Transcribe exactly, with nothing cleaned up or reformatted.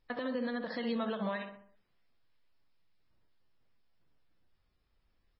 اعتمد ان انا ادخل لي مبلغ معين.